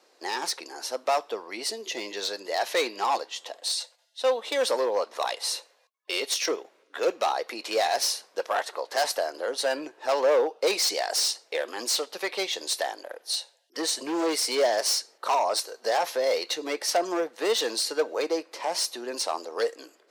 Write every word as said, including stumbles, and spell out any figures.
and asking us about the recent changes in the F A knowledge tests. So here's a little advice. It's true. Goodbye P T S, the Practical Test Standards, and hello A C S, Airman Certification Standards. This new A C S caused the F A A to make some revisions to the way they test students on the written.